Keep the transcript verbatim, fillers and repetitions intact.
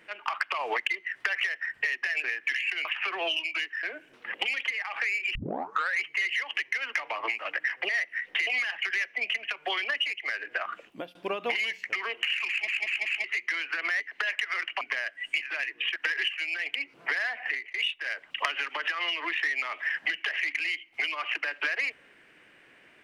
Aktava ki bəlkə dən düşsün, sıfır olundu. Bunu ki axı ehtiyac yoxdur, göz qabağındadır. Bu nə? Bu məsuliyyətin kimsə boynuna çəkməlidir axı. Bəs burada bunu durub sus sus sus sus gözləmək, bəlkə örtbanda izlər və üstündən ki və heç də Azərbaycanın Rusiya ilə müttəfiqlik münasibətləri